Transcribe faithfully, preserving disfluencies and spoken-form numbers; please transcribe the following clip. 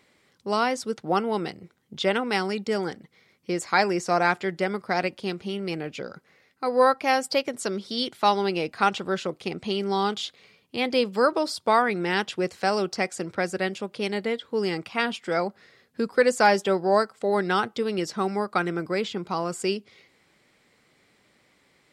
Lies with one woman, Jen O'Malley Dillon, his highly sought-after Democratic campaign manager. O'Rourke has taken some heat following a controversial campaign launch and a verbal sparring match with fellow Texan presidential candidate Julian Castro, who criticized O'Rourke for not doing his homework on immigration policy.